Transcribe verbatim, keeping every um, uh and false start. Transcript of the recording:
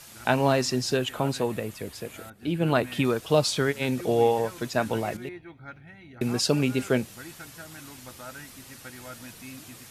analyzing Search Console data, et cetera. Even like keyword clustering, or for example, like in there's so many different